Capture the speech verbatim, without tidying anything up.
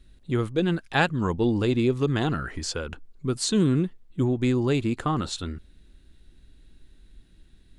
"You have been an admirable lady of the manor," he said, "but soon you will be Lady Conniston."